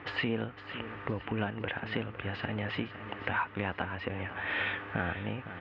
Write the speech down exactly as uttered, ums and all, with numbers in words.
hasil dua bulan berhasil biasanya sih udah kelihatan hasilnya. Nah ini